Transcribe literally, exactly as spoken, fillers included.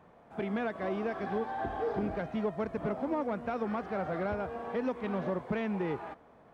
Primera caída, Jesús, un castigo fuerte, pero cómo ha aguantado Máscara Sagrada es lo que nos sorprende.